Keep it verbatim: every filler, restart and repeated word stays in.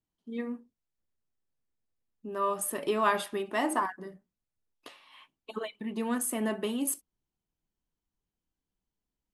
Viu? Nossa, eu acho bem pesada. Eu lembro de uma cena bem